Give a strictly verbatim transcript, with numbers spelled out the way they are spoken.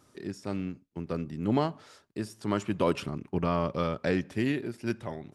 ist dann, und dann die Nummer, ist zum Beispiel Deutschland oder äh, L T ist Litauen